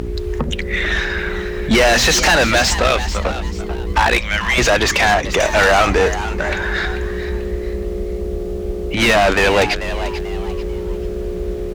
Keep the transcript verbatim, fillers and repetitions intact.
Yeah, it's just kind of messed up. So adding memories, I just can't get around it. Yeah, they're like